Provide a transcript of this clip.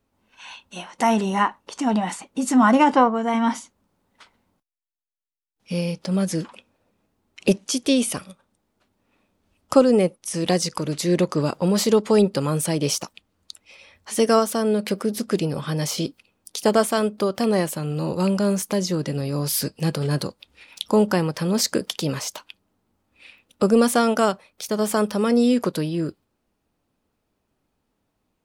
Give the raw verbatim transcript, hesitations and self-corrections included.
えー、お便りが来ております。いつもありがとうございます。えーと、まず、エイチティー さん。コルネッツラジコルじゅうろくは面白ポイント満載でした。長谷川さんの曲作りのお話、北田さんと棚谷さんの湾岸スタジオでの様子などなど、今回も楽しく聞きました。小熊さんが北田さんたまに言うこと言う